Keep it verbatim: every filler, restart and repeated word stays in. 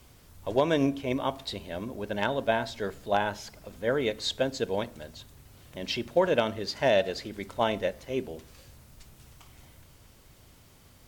A woman came up to him with an alabaster flask of very expensive ointment, and she poured it on his head as he reclined at table.